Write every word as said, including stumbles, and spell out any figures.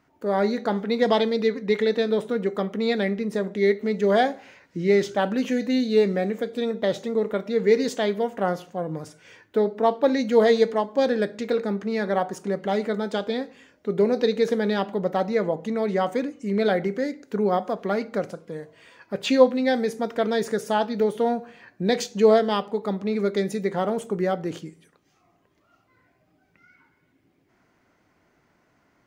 तो आइए कंपनी के बारे में देख लेते हैं दोस्तों। जो कंपनी है नाइनटीन सेवेंटी एट में जो है ये इस्टेब्लिश हुई थी। ये मैन्युफैक्चरिंग टेस्टिंग और करती है वेरियस टाइप ऑफ ट्रांसफार्मर्स। तो प्रॉपरली जो है ये प्रॉपर इलेक्ट्रिकल कंपनी है। अगर आप इसके लिए अप्लाई करना चाहते हैं तो दोनों तरीके से मैंने आपको बता दिया, वॉक इन और या फिर ईमेल आईडी पे थ्रू आप अप्लाई कर सकते हैं। अच्छी ओपनिंग है, मिस मत करना। इसके साथ ही दोस्तों नेक्स्ट जो है मैं आपको कंपनी की वैकेंसी दिखा रहा हूँ, उसको भी आप देखिए।